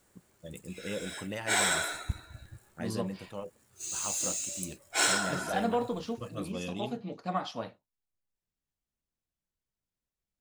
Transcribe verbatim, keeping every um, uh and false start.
يعني انت هي الكليه عايزه معافره، عايزه ان انت بالظبط. تقعد تحفرك كتير، فاهم يعني؟ بس زي انا ما احنا برضو بشوف واحنا ان دي صغيرين. ثقافه مجتمع شويه.